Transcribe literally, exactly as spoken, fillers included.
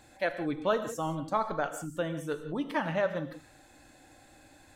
after we play the song and talk about some things that we kind of have in